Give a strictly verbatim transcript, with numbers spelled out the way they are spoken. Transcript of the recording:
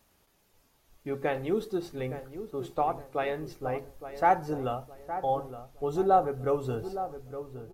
You can use this link to start clients like Chatzilla on Mozilla web browsers.